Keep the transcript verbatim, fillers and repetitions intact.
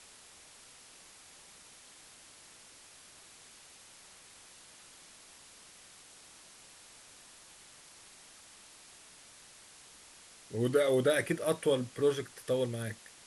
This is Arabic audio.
وده وده اكيد اطول بروجكت طول معاك.